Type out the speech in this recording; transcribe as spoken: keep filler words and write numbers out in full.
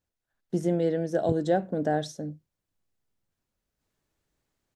Bizim yerimizi alacak mı dersin?